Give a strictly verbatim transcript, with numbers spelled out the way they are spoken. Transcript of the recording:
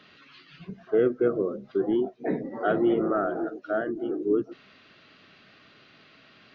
twebweho turi ab'Imana, kandi uzi